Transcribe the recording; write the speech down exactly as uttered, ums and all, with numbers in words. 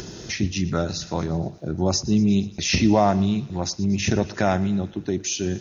siedzibę swoją własnymi siłami, własnymi środkami. No tutaj przy